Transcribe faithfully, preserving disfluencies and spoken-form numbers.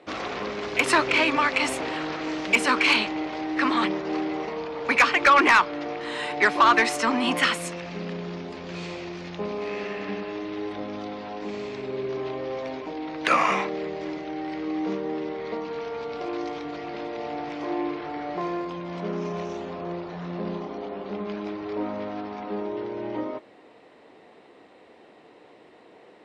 It's okay, Marcus. It's okay. Come on. We gotta go now. Your father still needs us.